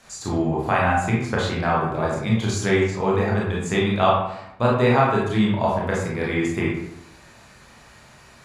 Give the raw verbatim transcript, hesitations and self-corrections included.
to financing, especially now with rising interest rates, or they haven't been saving up, but they have the dream of investing in real estate.